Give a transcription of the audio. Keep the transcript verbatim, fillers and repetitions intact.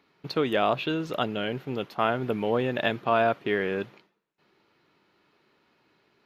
Environmental yachts are known from the time of the Mauryan Empire period.